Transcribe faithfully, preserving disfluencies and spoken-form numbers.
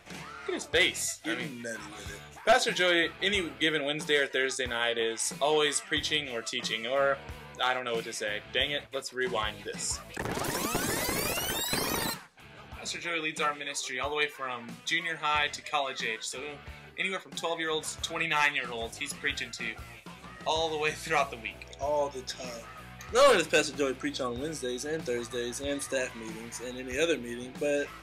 Look at his face. I mean, nutty with it. Pastor Joey, any given Wednesday or Thursday night, is always preaching or teaching, or I don't know what to say. Dang it, let's rewind this. Pastor Joey leads our ministry all the way from junior high to college age, so anywhere from twelve-year-olds to twenty-nine-year-olds he's preaching to all the way throughout the week. All the time. Not only does Pastor Joey preach on Wednesdays and Thursdays and staff meetings and any other meeting, but